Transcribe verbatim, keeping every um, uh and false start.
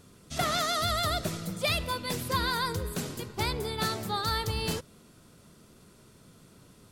Bob, Jacob and Sons depended on farming.